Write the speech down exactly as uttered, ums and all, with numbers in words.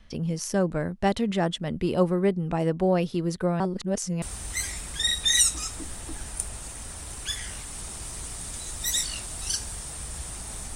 his sober, better judgment be overridden by the boy he was growing up with.